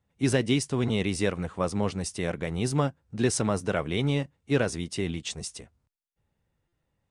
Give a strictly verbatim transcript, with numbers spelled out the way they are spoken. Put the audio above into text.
и задействование резервных возможностей организма для самооздоровления и развития личности.